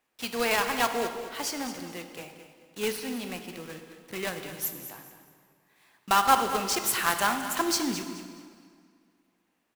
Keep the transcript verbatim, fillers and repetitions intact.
기도해야 하냐고 하시는 분들께 예수님의 기도를 들려드리겠습니다. 마가복음 십사 장 삼십육